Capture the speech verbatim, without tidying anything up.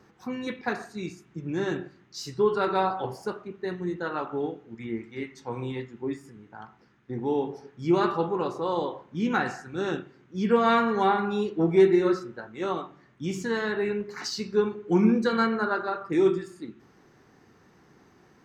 확립할 수 있는 지도자가 없었기 때문이다라고 우리에게 정의해주고 있습니다. 그리고 이와 더불어서 이 말씀은 이러한 왕이 오게 되어진다면 이스라엘은 다시금 온전한 나라가 되어질 수 있다.